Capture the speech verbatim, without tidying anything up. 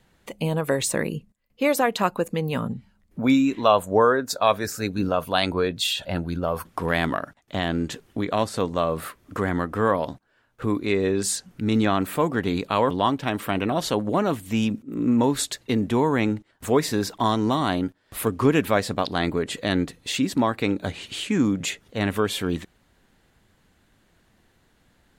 anniversary. Here's our talk with Mignon. We love words, obviously. We love language, and we love grammar. And we also love Grammar Girl, who is Mignon Fogarty, our longtime friend, and also one of the most enduring voices online for good advice about language. And she's marking a huge anniversary.